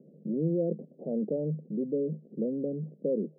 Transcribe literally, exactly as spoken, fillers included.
New York, हाँगकाँग, Dubai, London, Paris.